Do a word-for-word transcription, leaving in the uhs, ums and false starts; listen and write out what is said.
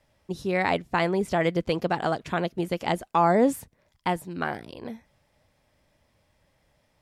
Here, I'd finally started to think about electronic music as ours, as mine.